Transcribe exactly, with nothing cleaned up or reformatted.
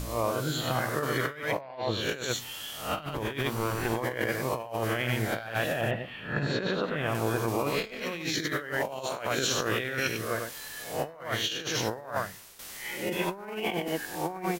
Oh, this is not really great balls. It's just unbelievable if you look at it all raining bad. It's simply unbelievable. You know, you see great balls like this for years, you're like, oh, it's just roaring. It's roaring and it's roaring